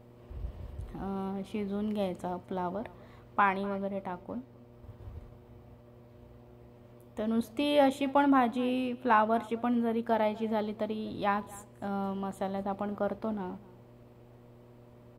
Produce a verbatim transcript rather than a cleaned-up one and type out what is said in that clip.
शिजवून घ्यायचा फ्लावर पाणी वगैरे टाकून। तर नुसती अशी पण भाजी फ्लावरची पण जरी करायची झाली तरी याच मसाल्यात आपण करतो ना,